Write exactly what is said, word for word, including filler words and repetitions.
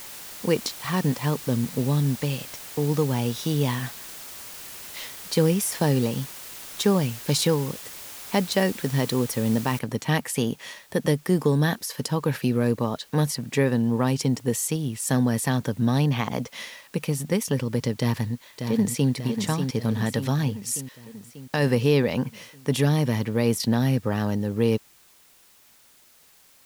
which hadn't helped them one bit all the way here. Joyce Foley, Joy for short, had joked with her daughter in the back of the taxi that the Google Maps photography robot must have driven right into the sea somewhere south of Minehead, because this little bit of Devon, Devon didn't seem to be charted on her device. Overhearing, the driver had raised an eyebrow in the rear